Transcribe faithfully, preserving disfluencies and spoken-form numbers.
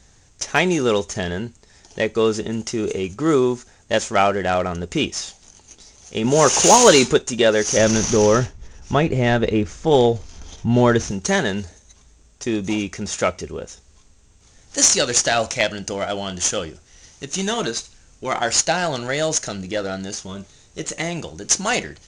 tiny little tenon that goes into a groove that's routed out on the piece. A more quality put together cabinet door might have a full mortise and tenon to be constructed with. This is the other style cabinet door I wanted to show you. If you noticed, where our stile and rails come together on this one, it's angled, it's mitered.